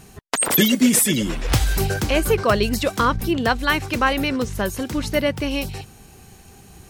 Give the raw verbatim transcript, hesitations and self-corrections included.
B B C. ऐसे colleagues जो आपकी लव लाइफ के बारे में मुसलसल पूछते रहते हैं,